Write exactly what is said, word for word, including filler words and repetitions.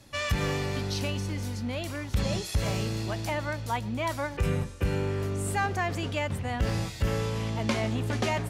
He chases his neighbors, they say whatever, like never. Sometimes he gets them, and then he forgets